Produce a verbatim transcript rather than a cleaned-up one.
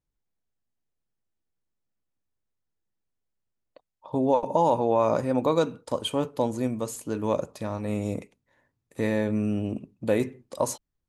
هو اه هو هي مجرد ت- شوية تنظيم بس للوقت يعني. أم، بقيت أصحى